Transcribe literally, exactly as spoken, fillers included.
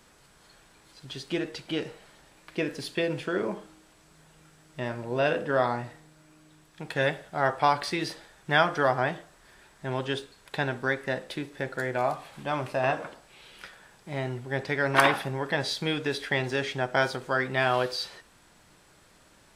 So just get it to get get it to spin true and let it dry. Okay, our epoxy's now dry, and we'll just kind of break that toothpick right off. I'm done with that. And we're going to take our knife and we're going to smooth this transition up. As of right now, it's